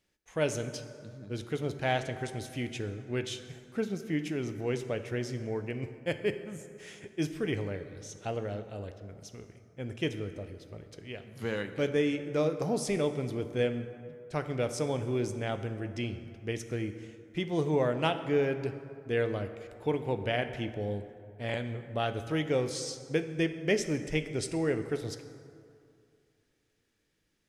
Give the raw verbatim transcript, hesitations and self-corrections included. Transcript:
present, mm-hmm. there's Christmas past and Christmas future, which Christmas future is voiced by Tracy Morgan, is, is pretty hilarious. I, I liked him in this movie. And the kids really thought he was funny too, yeah. Very good. But they, the, the whole scene opens with them talking about someone who has now been redeemed. Basically, people who are not good, they're like quote-unquote bad people, and by the three ghosts, they basically take the story of A Christmas